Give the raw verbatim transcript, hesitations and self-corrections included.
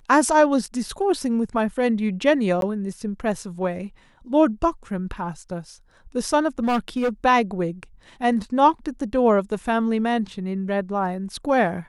As I was discoursing with my friend Eugenio in this impressive way, Lord Buckram passed us, the son of the Marquis of Bagwig, and knocked at the door of the family mansion in Red Lion Square.